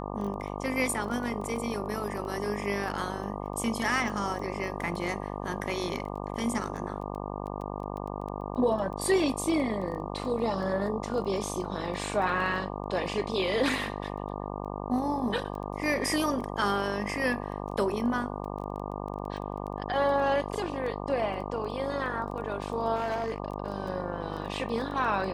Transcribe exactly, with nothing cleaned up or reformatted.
嗯，就是想问问你最近有没有什么就是呃兴趣爱好，就是感觉呃可以分享的呢？我最近突然特别喜欢刷短视频。哦，是是用呃是抖音吗？呃，就是对抖音啊，或者说呃视频号，